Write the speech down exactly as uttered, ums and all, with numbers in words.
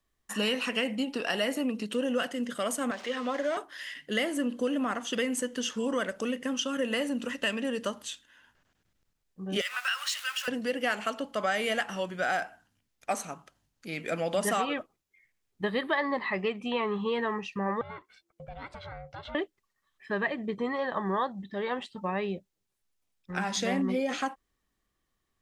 اصل هي الحاجات دي بتبقى لازم انت طول الوقت، انت خلاص عملتيها مره، لازم كل ما اعرفش باين ست شهور ولا كل كام شهر لازم تروحي تعملي ريتاتش. يا اما بقى وشك بقى مش عارف بيرجع لحالته الطبيعيه، لا هو بيبقى اصعب، يعني بيبقى الموضوع ده صعب. غير ده غير بقى ان الحاجات دي يعني هي لو مش معمولة عشان انتشرت، فبقت بتنقل امراض بطريقة مش طبيعية. انت عشان فاهمة؟ هي حتى